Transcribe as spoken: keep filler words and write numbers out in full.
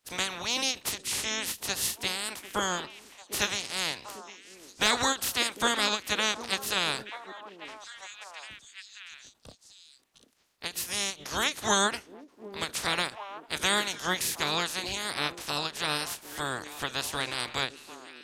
Men, we need to choose to stand firm to the end. That word stand firm, I looked it up. It's a, it's the Greek word. I'm going to try to, if there are any Greek scholars in here, I apologize for, for this right now, but